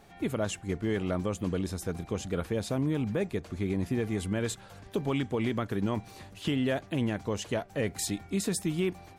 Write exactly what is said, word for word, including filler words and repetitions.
Η φράση που είχε πει ο Ιρλανδός νομπελίστας θεατρικός συγγραφέας Σάμιουελ Μπέκετ, που είχε γεννηθεί τέτοιες μέρες το πολύ πολύ μακρινό χίλια εννιακόσια έξι. Είσαι στη γη,